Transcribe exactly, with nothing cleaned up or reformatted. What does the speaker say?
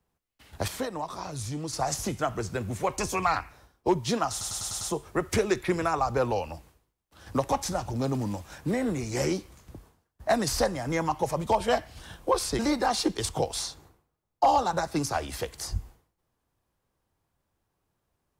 afen waka azimu sa sit na president before tesona ogina so repeal the criminal labor law no no kotina ko nganu mu no ne ne yei ene senia ne makofa because what say leadership is cause, all other things are effect.